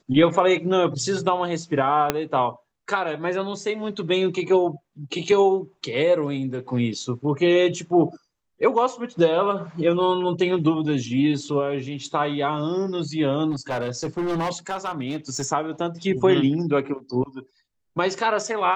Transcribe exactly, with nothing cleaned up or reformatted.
E eu falei que não, eu preciso dar uma respirada e tal. Cara, mas eu não sei muito bem o que que eu, o que que eu quero ainda com isso. Porque, tipo, eu gosto muito dela, eu não, não tenho dúvidas disso. A gente tá aí há anos e anos, cara. Você foi no nosso casamento, você sabe o tanto que foi Uhum. lindo aquilo tudo. Mas, cara, sei lá,